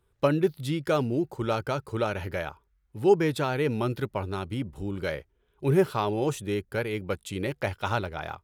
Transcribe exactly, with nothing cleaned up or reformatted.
پنڈت جی کا منہ کھلا کا کھلا رہ گیا، وہ بے چارے منتر پڑھنا بھی بھول گئے، انہیں خاموش دیکھ کر ایک بچی نے قہقہہ لگایا۔